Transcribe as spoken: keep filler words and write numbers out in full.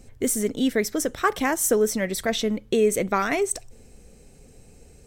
This is an E for Explicit podcast, so listener discretion is advised.